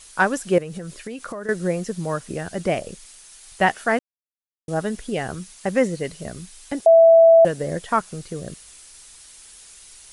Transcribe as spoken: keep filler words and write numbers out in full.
I was giving him three-quarter grains of morphia a day. That Friday at eleven p m I visited him and stood there talking to him.